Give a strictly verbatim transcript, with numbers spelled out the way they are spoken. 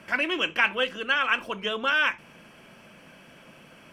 ครั้งนี้ไม่เหมือนกันเว้ยคือหน้าร้านคนเยอะมาก